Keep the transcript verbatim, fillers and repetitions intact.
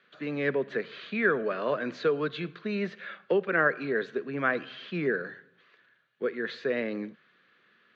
being able to hear well. And so would you please open our ears that we might hear what you're saying?